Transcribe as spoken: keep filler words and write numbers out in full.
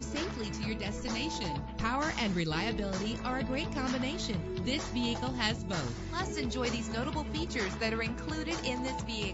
safely to your destination. Power and reliability are a great combination. This vehicle has both. Plus, enjoy these notable features that are included in this vehicle.